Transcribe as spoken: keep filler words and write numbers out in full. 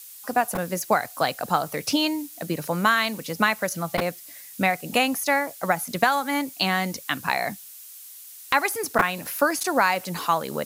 about some of his work, like Apollo thirteen, A Beautiful Mind, which is my personal fave, American Gangster, Arrested Development, and Empire. Ever since Brian first arrived in Hollywood